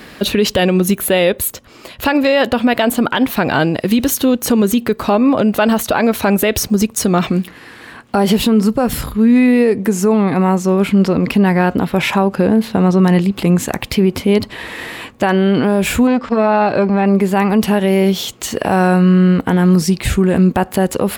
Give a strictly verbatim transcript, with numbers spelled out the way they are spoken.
Natürlich deine Musik selbst. Fangen wir doch mal ganz am Anfang an. Wie bist du zur Musik gekommen und wann hast du angefangen, selbst Musik zu machen? Ich habe schon super früh gesungen, immer so, schon so im Kindergarten auf der Schaukel. Das war immer so meine Lieblingsaktivität. Dann äh, Schulchor, irgendwann Gesangunterricht ähm, an der Musikschule im Bad Salzuflen.